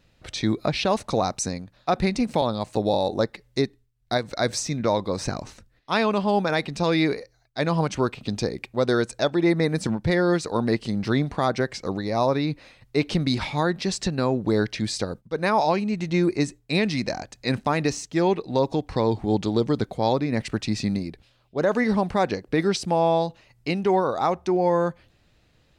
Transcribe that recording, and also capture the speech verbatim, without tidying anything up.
to a shelf collapsing, a painting falling off the wall. Like it, I've I've seen it all go south. I own a home and I can tell you, I know how much work it can take. Whether it's everyday maintenance and repairs or making dream projects a reality, it can be hard just to know where to start. But now all you need to do is Angie that and find a skilled local pro who will deliver the quality and expertise you need. Whatever your home project, big or small, indoor or outdoor,